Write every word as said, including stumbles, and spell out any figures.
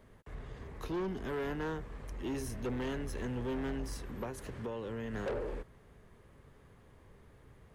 Clune Arena is the men's and women's basketball arena.